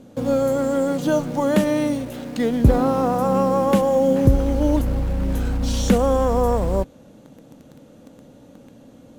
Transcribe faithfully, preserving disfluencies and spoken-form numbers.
Verge of breaking down. Some